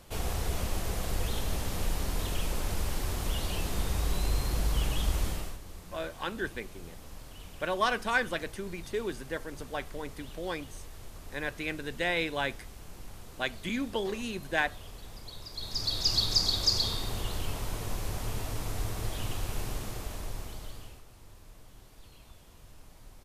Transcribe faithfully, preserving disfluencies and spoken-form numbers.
Uh, underthinking it. But a lot of times, like, a two v two is the difference of, like, zero point two points. And at the end of the day, like, like, do you believe that...